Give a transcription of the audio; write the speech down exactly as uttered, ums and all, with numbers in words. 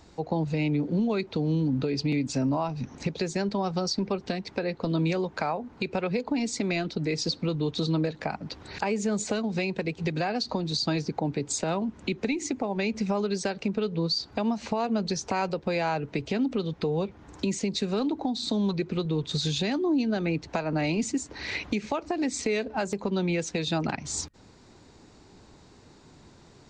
O convênio cento e oitenta e um barra dois mil e dezenove representa um avanço importante para a economia local e para o reconhecimento desses produtos no mercado. A isenção vem para equilibrar as condições de competição e principalmente valorizar quem produz. É uma forma do Estado apoiar o pequeno produtor, incentivando o consumo de produtos genuinamente paranaenses e fortalecer as economias regionais.